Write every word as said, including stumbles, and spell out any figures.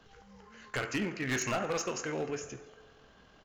Картинки «Весна» в Ростовской области.